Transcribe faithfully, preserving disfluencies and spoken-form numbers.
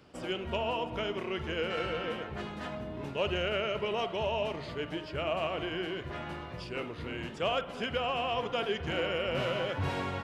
С винтовкой в руке, но не было горше печали, чем жить от тебя вдалеке.